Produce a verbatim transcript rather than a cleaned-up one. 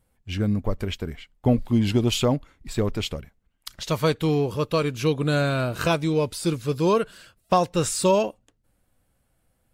jogando no quatro três três. Com que jogadores são, isso é outra história. Está feito o relatório de jogo na Rádio Observador. Falta só